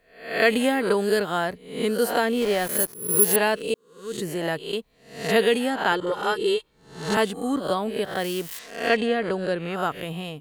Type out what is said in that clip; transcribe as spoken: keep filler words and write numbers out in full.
झगड़िया डोंगरगार हिंदुस्तानी रियासत गुजरात के भरूच जिला के झगड़िया तालुका के भाजपुर गांव के करीब कड़िया डोंगर में वाक़ हैं।